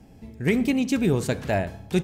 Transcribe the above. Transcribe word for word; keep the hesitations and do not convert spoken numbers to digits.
Ring के नीचे भी हो सकता है। तो